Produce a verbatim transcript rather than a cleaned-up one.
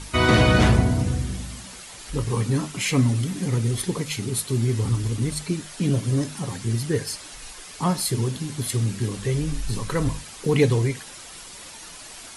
Доброго дня, шановні радіослухачі, у студії Богдан Рудницький і новини Радіо ес бе ес. А сьогодні у цьому бюлетені, зокрема, урядові